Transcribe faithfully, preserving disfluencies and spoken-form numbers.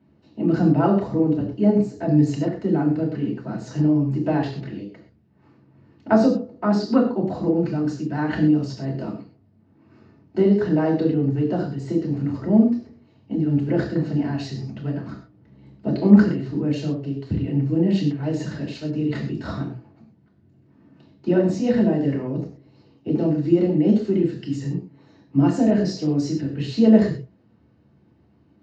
en begin bou op grond wat eens 'n mislukte landbouprojek was, genaamd die Perske-projek. As, op, as ook op grond langs die berg in Josvaitdam. Dit het gelei tot die onwettige besetting van grond en die ontwrigting van die R sesentwintig, wat ongerief veroorsaak het vir die inwoners en reisigers wat deur die gebied gaan. Die A N C-geleide raad het na bewering net voor die verkiesing massa-registrasie vir persele